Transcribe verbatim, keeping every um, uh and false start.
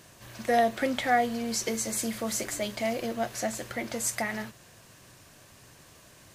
The printer I use is a C four six eight zero. It works as a printer scanner.